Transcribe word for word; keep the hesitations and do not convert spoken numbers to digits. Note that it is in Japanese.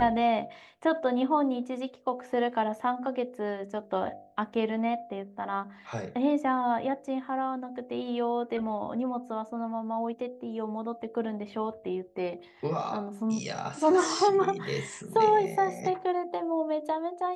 で、ちょっと日本に一時帰国するからさんかげつちょっと空けるねって言ったら、はい。えーじゃあ家賃払わなくていいよ、でも荷物はそのまま置いてっていいよ、戻ってくるんでしょって言って、うあの、わ、その、優そのまましいですそうさせてね。くれて、もうめちゃめちゃ